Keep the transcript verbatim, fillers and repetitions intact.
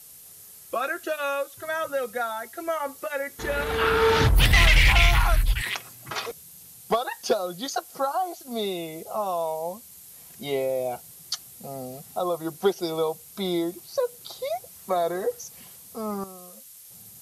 Butter Toast, come out, little guy. Come on, Butter Toast. Butter Toast, you surprised me. Oh, yeah. Mm, I love your bristly little beard. You're so cute, Butters. Mm.